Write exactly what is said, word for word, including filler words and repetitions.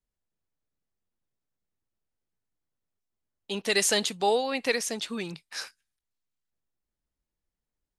Interessante boa ou interessante ruim?